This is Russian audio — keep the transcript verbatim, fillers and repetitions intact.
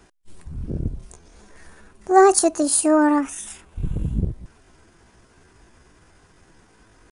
Плачет еще раз.